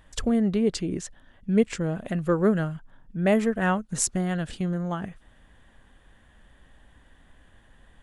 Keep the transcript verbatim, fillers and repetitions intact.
twin deities, Mitra and Varuna, measured out the span of human life.